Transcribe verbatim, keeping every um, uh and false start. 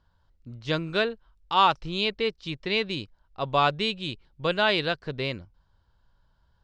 जंगल हाथियें ते चित्तरें दी अबादी गी बनाई रखदे न।